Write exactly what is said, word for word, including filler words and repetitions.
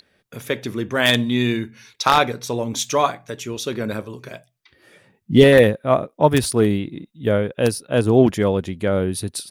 effectively brand new targets along strike that you're also going to have a look at. Yeah, uh, obviously, you know, as as all geology goes, it's